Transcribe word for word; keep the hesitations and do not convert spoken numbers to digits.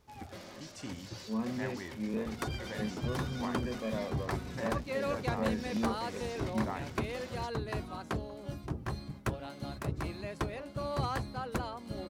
E T and with quiero que a mí me pase lo que a aquel ya le pasó por andar de chile suelto hasta la mujer.